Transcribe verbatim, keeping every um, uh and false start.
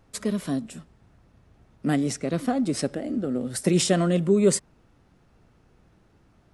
Scarafaggio. Ma gli scarafaggi, sapendolo, strisciano nel buio